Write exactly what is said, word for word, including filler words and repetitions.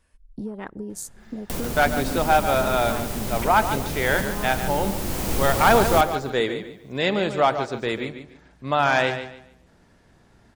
yet at least. In fact, we still have a, a, a rocking chair at home where I was rocked as a baby. Namely was rocked as a baby. My